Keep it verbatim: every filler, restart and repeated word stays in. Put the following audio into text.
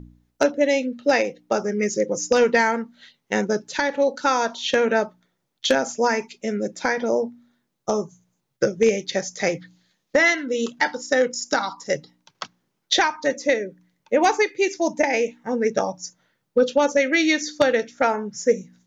Opening played, but the music was slowed down, and the title card showed up just like in the title of the V H S tape. Then the episode started. Chapter two. It was a peaceful day, only dogs, which was a reused footage from